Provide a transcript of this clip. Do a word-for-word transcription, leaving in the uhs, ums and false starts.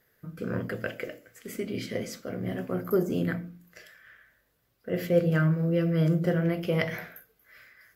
ottimo anche perché se si riesce a risparmiare qualcosina preferiamo, ovviamente non è che